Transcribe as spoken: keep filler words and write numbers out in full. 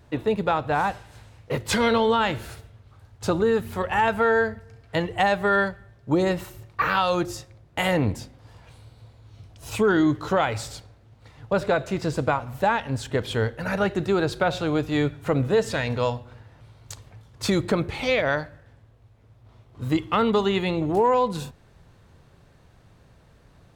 And think about that. Eternal life. To live forever and ever without end. Through Christ. What does God teach us about that in Scripture? And I'd like to do it especially with you from this angle, to compare the unbelieving world's